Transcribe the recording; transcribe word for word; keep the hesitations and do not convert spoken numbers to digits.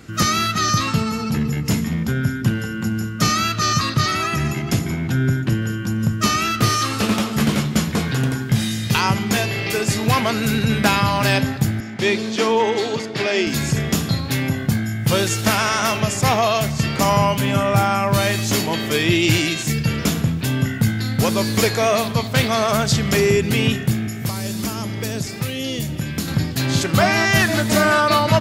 I met this woman down at Big Joe's place. First time I saw her, she called me a lie right to my face. With a flick of a finger, she made me fight my best friend. She made me turn on my